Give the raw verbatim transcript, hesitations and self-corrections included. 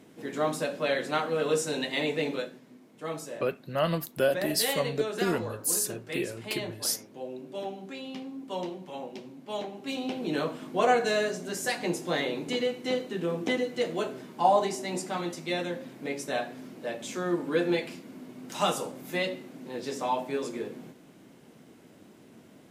If your drum set player is not really listening to anything but drum set. But none of that then, is then from the pyramids, said the alchemist. Boom, boom, beam, boom, boom, boom, beam. You know, what are the the seconds playing? Did it, did it, did it, did what? All these things coming together makes that that true rhythmic puzzle fit, and it just all feels good.